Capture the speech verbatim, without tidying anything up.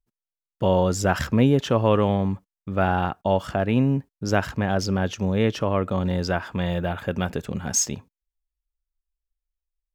با زخمه چهارم و آخرین زخمه از مجموعه چهارگانه زخمه در خدمتتون هستیم.